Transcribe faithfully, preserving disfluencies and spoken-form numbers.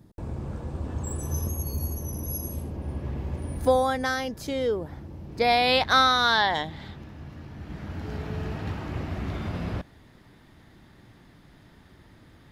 four nine two, J R.